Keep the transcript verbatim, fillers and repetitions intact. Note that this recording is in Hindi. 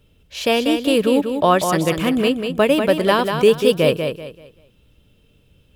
शैली के रूप और संगठन में बड़े बदलाव देखे गए।